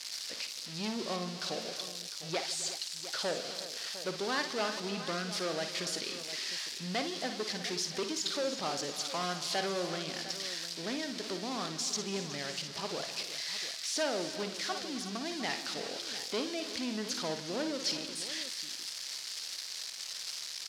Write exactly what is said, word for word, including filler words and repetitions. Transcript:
You own coal. Yes, coal. The black rock we burn for electricity. Many of the country's biggest coal deposits are on federal land, land that belongs to the American public. So, when companies mine that coal, they make payments called royalties.